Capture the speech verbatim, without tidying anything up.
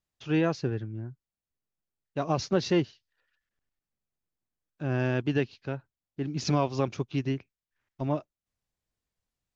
Süreyya severim ya. Ya aslında şey eee, bir dakika. Benim isim hafızam çok iyi değil. Ama